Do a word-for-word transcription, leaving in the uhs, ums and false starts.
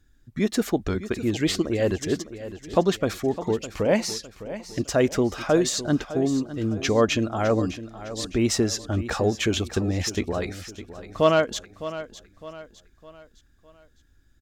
beautiful book beautiful that he has recently edited, edited, published by Four Courts Press, Press, entitled House and Home in Georgian Ireland, Spaces and Cultures of Domestic Life. Connor, Connor, Connor, Connor.